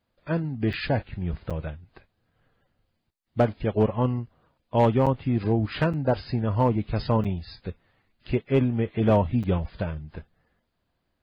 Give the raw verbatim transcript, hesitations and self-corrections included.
ان به شک می افتادند. بلکه قرآن آیاتی روشن در سینه های کسانی است که علم الهی یافتند